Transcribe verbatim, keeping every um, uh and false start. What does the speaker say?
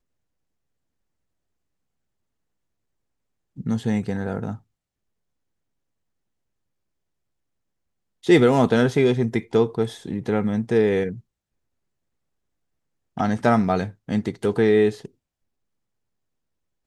No sé ni quién es, la verdad. Sí, pero bueno, tener seguidores en TikTok es literalmente... Ah, en Instagram vale. En TikTok es...